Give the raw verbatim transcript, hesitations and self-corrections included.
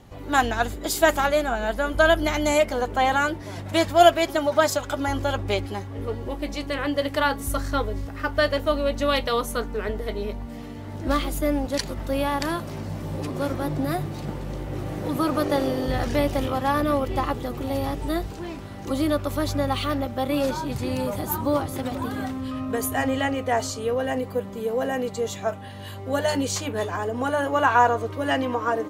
ما نعرف ايش فات علينا، ما نعرف. ضربنا عنا هيك للطيران بيت ورا بيتنا مباشر قبل ما ينضرب بيتنا. وقت جيت عند الكراد صخبت، حطيت الفوق والجوايته وصلت عند هنيه. ما حسن جت الطياره وضربتنا وضربت البيت اللي ورانا وارتعبنا كلياتنا، وجينا طفشنا لحالنا برية يجي اسبوع سبعة ايام. بس اني لاني داعشيه ولا اني كرديه ولا اني جيش حر ولا اني شيء بهالعالم، ولا ولا عارضت ولا اني معارضه.